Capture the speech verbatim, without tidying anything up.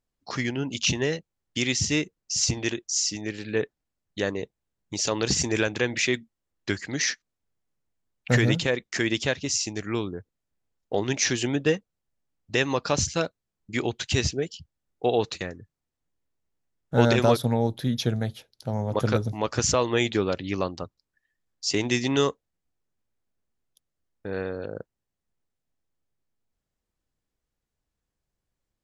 kuyunun içine birisi sinir sinirle yani insanları sinirlendiren bir şey dökmüş. Hı hı. Köydeki her, köydeki herkes sinirli oluyor. Onun çözümü de dev makasla bir otu kesmek. O ot yani. O Ha, dev daha mak sonra o otu içirmek. Tamam, maka- hatırladım. makası almaya gidiyorlar yılandan. Senin dediğin o e,